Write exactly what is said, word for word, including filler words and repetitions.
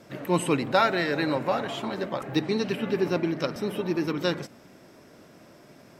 Consolidare, renovare și așa mai departe. Depinde de studiul de fezabilitate. Sunt studii de fezabilitate